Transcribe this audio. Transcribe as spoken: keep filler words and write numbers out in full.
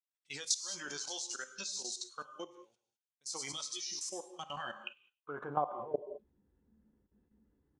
He had surrendered his holster and pistols to Colonel Woodville, and so he must issue forth unarmed, but it could not be helped.